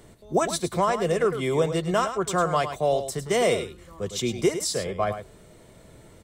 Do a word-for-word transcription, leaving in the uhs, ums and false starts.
Woods declined an interview and did not return my call today, but she did say by